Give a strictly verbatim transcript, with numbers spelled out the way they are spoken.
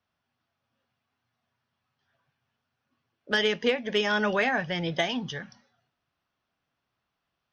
But he appeared to be unaware of any danger.